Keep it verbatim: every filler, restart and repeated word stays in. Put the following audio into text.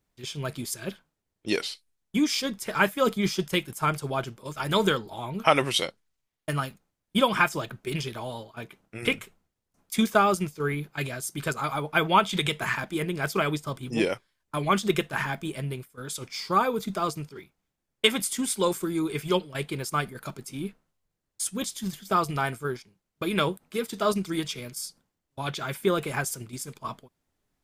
edition, like you said. Yes. You should. Ta- I feel like you should take the time to watch both. I know they're long. one hundred percent. And like, you don't have to like binge it all. Like, mm. pick two thousand three, I guess, because I, I I want you to get the happy ending. That's what I always tell people. Yeah. I want you to get the happy ending first. So try with two thousand three. If it's too slow for you, if you don't like it and it's not your cup of tea, switch to the two thousand nine version. But, you know, give two thousand three a chance. Watch it. I feel like it has some decent plot points.